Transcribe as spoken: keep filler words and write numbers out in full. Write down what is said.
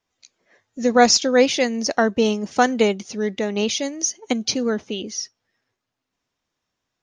The restorations are being funded through donations and tour fees.